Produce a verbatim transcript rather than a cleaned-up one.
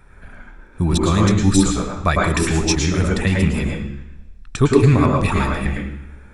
who was going to Bussa by good fortune overtaking him, took him up behind him,